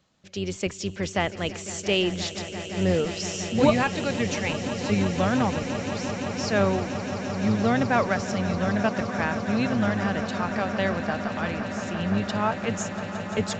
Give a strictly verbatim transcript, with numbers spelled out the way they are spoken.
fifty to sixty percent like staged moves. Well, you have to go through training, so you learn all the moves. So you learn about wrestling, you learn about the craft, you even learn how to talk out there without the audience seeing you talk. It's it's